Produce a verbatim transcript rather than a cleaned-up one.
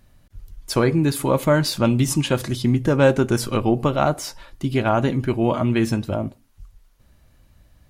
Zeugen des Vorfalls waren wissenschaftliche Mitarbeiter des Europarats, die gerade im Büro anwesend waren.